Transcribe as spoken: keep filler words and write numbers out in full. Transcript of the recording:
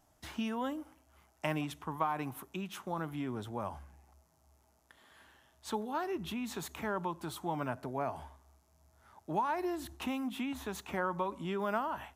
healing, and he's providing for each one of you as well. So why did Jesus care about this woman at the well? Why does King Jesus care about you and I?